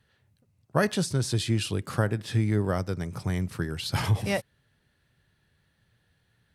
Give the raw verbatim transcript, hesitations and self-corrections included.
Righteousness is usually credited to you rather than claimed for yourself. Yeah.